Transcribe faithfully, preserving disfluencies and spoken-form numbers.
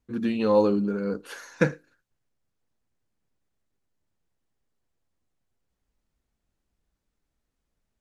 Bir dünya olabilir, evet.